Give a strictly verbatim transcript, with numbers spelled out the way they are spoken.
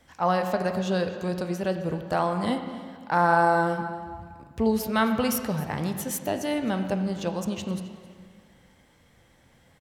Ale fakt akože bude to vyzerať brutálne a plus mám blízko hranice stade, mám tam hneď železničnú